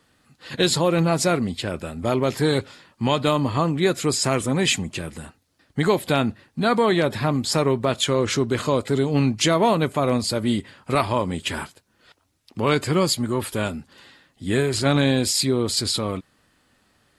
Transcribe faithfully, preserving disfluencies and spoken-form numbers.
اظهار نظر می کردن و البته مادام هانریت رو سرزنش می کردن. می گفتن نباید همسر و بچه هاشو به خاطر اون جوان فرانسوی رها می کرد. با اعتراض می گفتن یه زن سی و سه سال